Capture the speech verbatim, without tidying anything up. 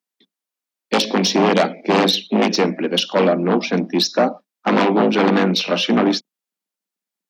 Es considera que és un exemple d'escola noucentista amb alguns elements racionalistes.